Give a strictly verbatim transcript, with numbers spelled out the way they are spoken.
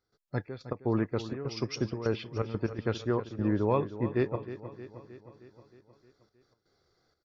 Aquesta publicació substitueix la notificació individual i té el